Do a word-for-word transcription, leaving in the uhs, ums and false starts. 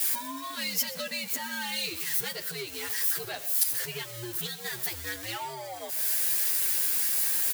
ฉันก็ดีใจไม่แต่คืออย่างเงี้ยคือแบบคือยังนึกเรื่องงานแต่งงานไม่ออก